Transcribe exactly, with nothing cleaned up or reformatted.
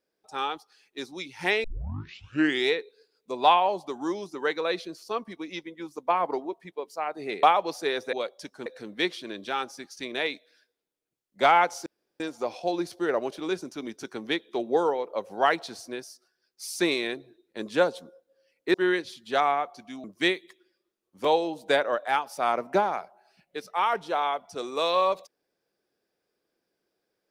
times is we hang head the laws, the rules, the regulations. Some people even use the Bible to whoop people upside the head. The Bible says that what to conviction in John sixteen eight, God sends the Holy Spirit. I want you to listen to me, to convict the world of righteousness, sin, and judgment. It's the Spirit's job to do convict those that are outside of God. It's our job to love,